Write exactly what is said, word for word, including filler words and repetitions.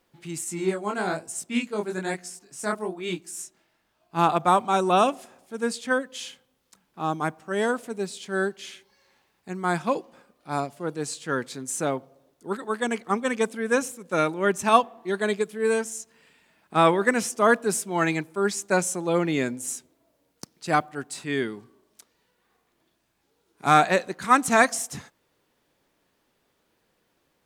P C. I want to speak over the next several weeks uh, about my love for this church, uh, my prayer for this church, and my hope uh, for this church. And so we're, we're gonna. I'm going to get through this with the Lord's help. You're going to get through this. Uh, we're going to start this morning in First Thessalonians chapter two. Uh, the context